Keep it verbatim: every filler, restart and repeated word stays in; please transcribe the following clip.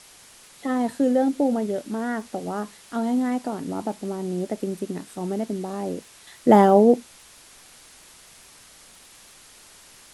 ใช่ คือเรื่องปูมาเยอะมาก แต่ว่าเอาง่าย ๆ ก่อนว่าแบบประมาณนี้ แต่จริง ๆ อะเขาไม่ได้เป็นใบ้ แล้ว